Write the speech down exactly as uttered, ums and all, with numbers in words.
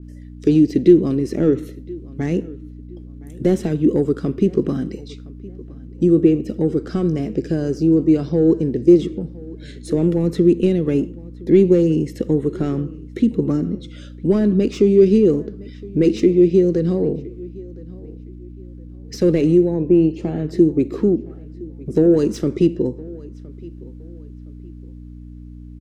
for you to do on this earth, right? That's how you overcome people bondage. You will be able to overcome that because you will be a whole individual. So I'm going to reiterate three ways to overcome people bondage. One, make sure you're healed. Make sure you're healed and whole, so that you won't be trying to recoup voids from people